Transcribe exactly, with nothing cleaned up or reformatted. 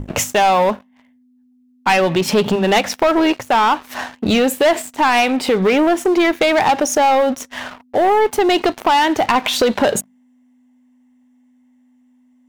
So I will be taking the next four weeks off. Use this time to re-listen to your favorite episodes or to make a plan to actually put